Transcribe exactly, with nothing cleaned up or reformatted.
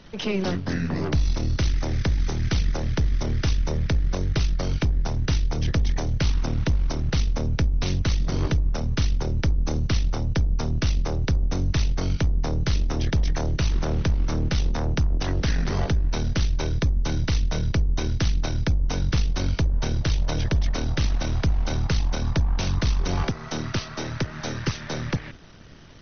Tequila.